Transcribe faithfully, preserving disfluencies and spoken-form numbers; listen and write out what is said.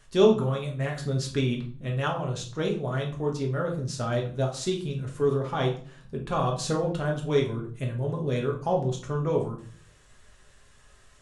Still going at maximum speed, and now on a straight line towards the American side without seeking a further height, the Taube several times wavered and a moment later almost turned over.